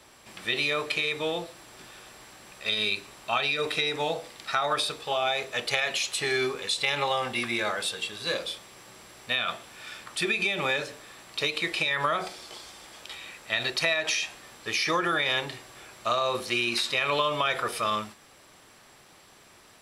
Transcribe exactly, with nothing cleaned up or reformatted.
video cable, a audio cable, power supply attached to a standalone D V R such as this. Now, to begin with, take your camera and attach the shorter end of the standalone microphone